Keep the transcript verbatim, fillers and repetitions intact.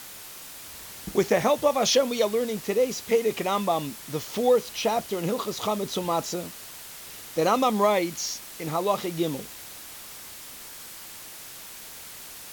With the help of Hashem, we are learning today's Perek Rambam, the fourth chapter in Hilchos Chametz U'Matzah. The Rambam writes in Halacha Gimel,